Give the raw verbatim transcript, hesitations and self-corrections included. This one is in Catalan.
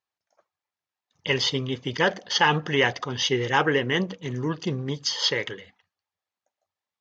El significat s'ha ampliat considerablement en l'últim mig segle.